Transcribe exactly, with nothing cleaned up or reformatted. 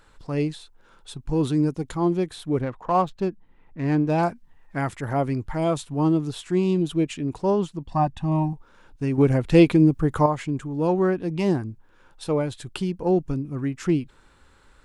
place, supposing that the convicts would have crossed it, and that, after having passed one of the streams which enclosed the plateau, they would have taken the precaution to lower it again, so as to keep open a retreat.